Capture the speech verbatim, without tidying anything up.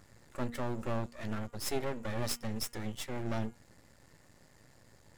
control growth and are considered by residents to ensure land